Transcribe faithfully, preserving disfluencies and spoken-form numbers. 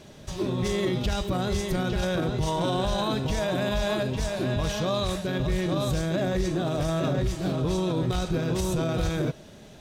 بی کف از تن پاکت پاشا ببین زینب اومده سر